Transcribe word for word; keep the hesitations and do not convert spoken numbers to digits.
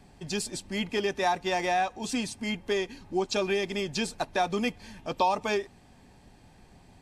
जिस स्पीड के लिए तैयार किया गया है उसी स्पीड पे वो चल रही है कि नहीं, जिस अत्याधुनिक तौर पे